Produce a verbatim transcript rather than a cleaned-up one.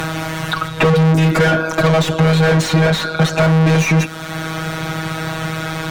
Tot indica que les presències estan més just